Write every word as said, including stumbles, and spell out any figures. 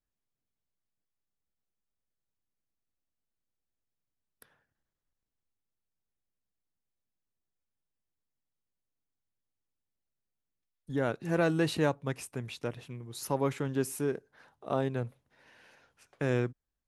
Ya herhalde şey yapmak istemişler. Şimdi bu savaş öncesi aynen.